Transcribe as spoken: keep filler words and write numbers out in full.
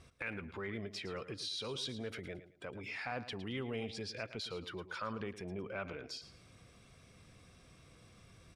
and the Brady material is so significant that we had to rearrange this episode to accommodate the new evidence.